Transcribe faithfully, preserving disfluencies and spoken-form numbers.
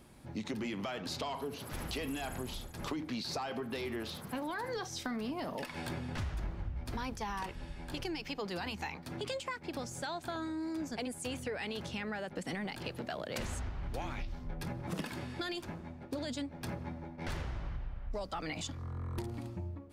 You could be inviting stalkers, kidnappers, creepy cyber daters. I learned this from you. My dad, he can make people do anything. He can track people's cell phones and see through any camera that's with internet capabilities. Why? Money, religion, world domination.